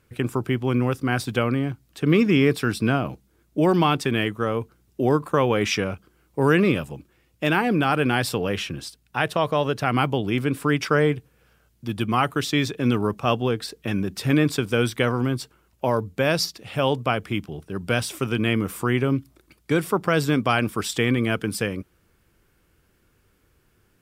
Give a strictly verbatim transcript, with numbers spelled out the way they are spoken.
for people in North Macedonia? To me, the answer is no, or Montenegro, or Croatia, or any of them. And I am not an isolationist. I talk all the time. I believe in free trade. The democracies and the republics and the tenets of those governments are best held by people. They're best for the name of freedom. Good for President Biden for standing up and saying,